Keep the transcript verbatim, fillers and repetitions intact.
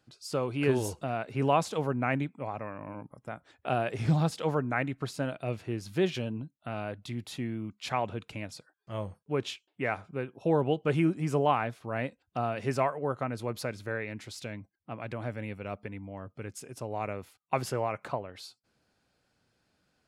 So he cool. is uh, he lost over ninety. Oh, I don't know about that. Uh, he lost over ninety percent of his vision uh, due to childhood cancer. Oh, which yeah, but horrible. But he he's alive, right? Uh, his artwork on his website is very interesting. Um, I don't have any of it up anymore, but it's it's a lot of obviously a lot of colors.